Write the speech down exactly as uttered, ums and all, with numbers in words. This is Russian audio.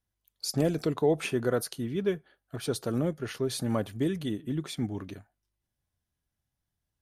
Сняли только общие городские виды, а все остальное пришлось снимать в Бельгии и Люксембурге.